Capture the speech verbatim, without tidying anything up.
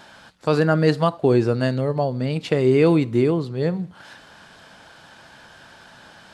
fazendo a mesma coisa, né? Normalmente é eu e Deus mesmo.